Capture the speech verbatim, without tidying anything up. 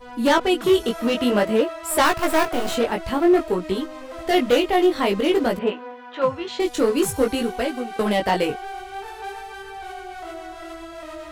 यापैकी इक्विटी मध्ये साठ हजार तीनशे अठ्ठावन्न कोटी तर डेट आणि हायब्रिड मध्ये चोवीसशे चोवीस कोटी रुपये गुंतवण्यात आले।